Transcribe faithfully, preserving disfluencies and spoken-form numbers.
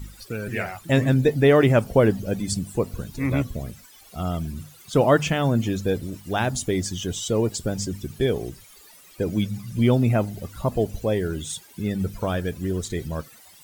Instead, yeah. And, and they already have quite a, a decent footprint at mm-hmm. that point. Um, so our challenge is that lab space is just so expensive to build that we we only have a couple players in the private real estate market